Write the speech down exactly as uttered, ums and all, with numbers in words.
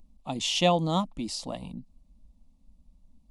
I shall not be slain.